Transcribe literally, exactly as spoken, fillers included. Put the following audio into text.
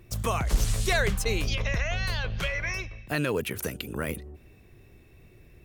Spark, guaranteed. Yeah, baby! I know what you're thinking, right?